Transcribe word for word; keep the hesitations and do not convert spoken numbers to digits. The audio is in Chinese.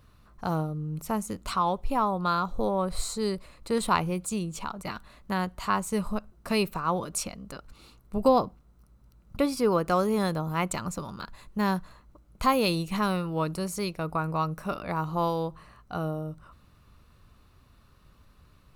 嗯，算是逃票吗？或是就是耍一些技巧这样，那他是会可以罚我钱的。不过就其实我都听得懂他在讲什么嘛。那他也一看我就是一个观光客，然后呃，